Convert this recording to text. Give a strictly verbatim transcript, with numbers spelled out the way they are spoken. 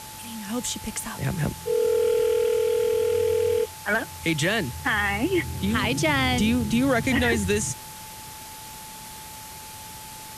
I hope she picks up. Yep, yep. Hello? Hey, Jen. Hi. You, Hi, Jen. Do you do you recognize this